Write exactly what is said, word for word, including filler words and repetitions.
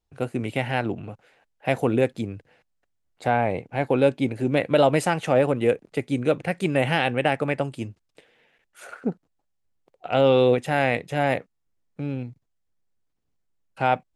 ก็คือมีแค่ห้าหลุมให้คนเลือกกินใช่ให้คนเลือกกินคือไม่ไม่เราไม่สร้างช้อยให้คนเยอะจะกินก็ถ้ากินในห้าอันไม่ได้ก็ไม่ต้องกินเออใช่ใช่อืมครับ